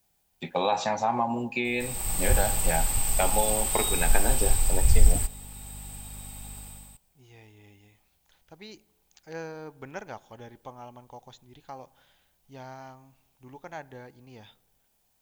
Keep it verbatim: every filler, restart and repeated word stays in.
di kelas yang sama mungkin. Ya udah, ya kamu pergunakan aja koneksinya. Iya iya iya. Tapi eh, bener nggak kok dari pengalaman Koko sendiri kalau yang dulu kan ada ini ya